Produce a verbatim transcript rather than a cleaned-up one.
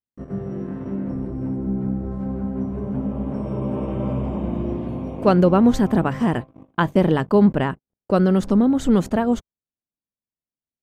Cuando vamos a trabajar, a hacer la compra, cuando nos tomamos unos tragos